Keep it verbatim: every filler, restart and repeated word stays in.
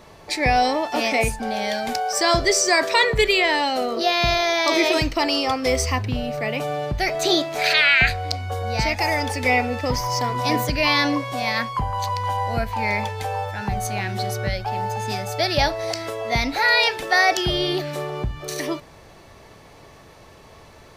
Intro. Okay. It's new. So this is our pun video. Yay! Hope you're feeling punny on this happy Friday. thirteenth. Ha! Yes. Check out our Instagram. We post some. Instagram, yeah. Or if you're from Instagram, just barely came to see this video, then hi everybody.